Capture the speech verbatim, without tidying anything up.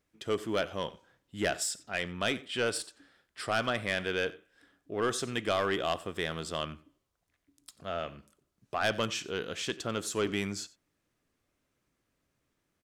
tofu at home. Yes, I might just try my hand at it, order some nigari off of Amazon, um, buy a bunch, a, a shit ton of soybeans,